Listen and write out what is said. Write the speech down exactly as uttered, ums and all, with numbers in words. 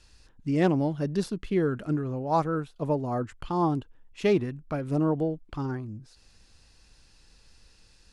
The animal had disappeared under the waters of a large pond, shaded by venerable pines.